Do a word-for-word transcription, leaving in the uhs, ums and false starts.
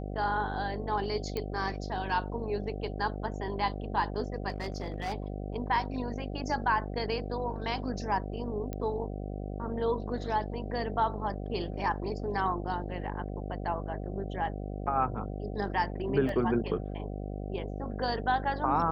का अ, नॉलेज कितना अच्छा है और आपको म्यूज़िक कितना पसंद है, आपकी बातों से पता चल रहा है। इनफैक्ट म्यूज़िक की जब बात करें तो मैं गुजराती हूँ, तो हम लोग गुजरात में गरबा बहुत खेलते हैं। आपने सुना होगा, अगर आपको पता होगा तो गुजरात हाँ, हाँ। इस नवरात्रि में बिल्कुल, गरबा बिल्कुल। खेलते हैं। यस, तो गरबा का जो हाँ,